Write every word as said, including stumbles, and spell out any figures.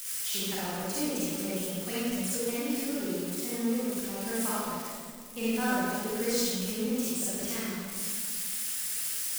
She had opportunity for making acquaintance with many Furies and lived like her father, in other of the Christian communities of the town.